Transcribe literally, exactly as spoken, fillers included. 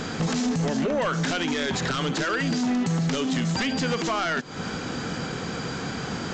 For more cutting-edge commentary, go to Feet to the Fire.